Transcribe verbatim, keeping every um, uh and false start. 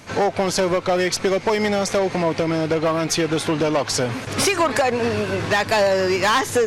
O conservă care expiră poimine, astea oricum au termene de garanție destul de laxe. Sigur că dacă astăzi